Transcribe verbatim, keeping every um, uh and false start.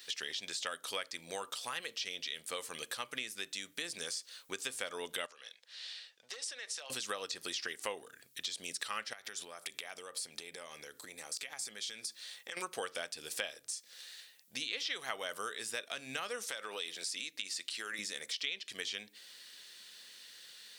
administration to start collecting more climate change info from the companies that do business with the federal government. This in itself is relatively straightforward. It just means contractors will have to gather up some data on their greenhouse gas emissions and report that to the feds. The issue, however, is that another federal agency, the Securities and Exchange Commission,